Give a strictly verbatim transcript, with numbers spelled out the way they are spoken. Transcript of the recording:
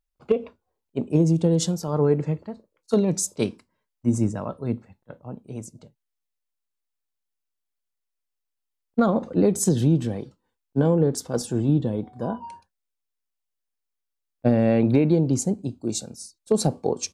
Okay, in age iterations our weight vector. So let's take this is our weight vector on age iteration. Now let's rewrite. Now let's first rewrite the uh, gradient descent equations. So suppose